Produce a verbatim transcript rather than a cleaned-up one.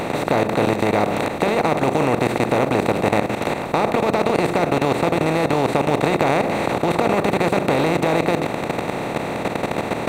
Start कर लीजिएगा। चलिए आप लोग को नोटिस की तरफ ले चलते हैं। आप लोग बता दूं इसका जो सब इंजीनियर जो समूह थ्री का है उसका नोटिफिकेशन पहले ही जारी कर